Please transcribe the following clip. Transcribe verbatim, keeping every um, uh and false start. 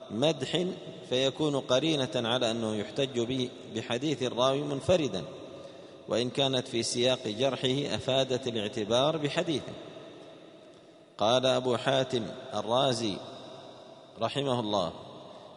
مدح فيكون قرينة على أنه يحتج به بحديث الراوي منفردا، وإن كانت في سياق جرحه أفادت الاعتبار بحديثه. قال أبو حاتم الرازي رحمه الله: